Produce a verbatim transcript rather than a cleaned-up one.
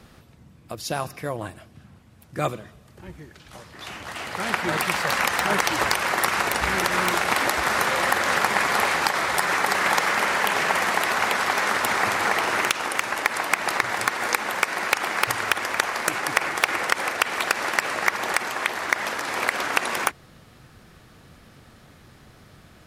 of South Carolina. Governor. Thank you. Thank you. Thank you, sir. Thank you.